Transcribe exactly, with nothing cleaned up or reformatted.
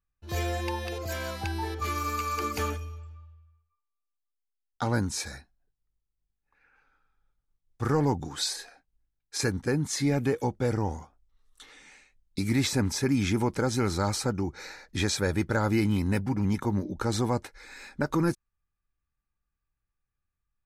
Alence. Prologus. Sentencia de opero. I když jsem celý život razil zásadu, že své vyprávění nebudu nikomu ukazovat, nakonec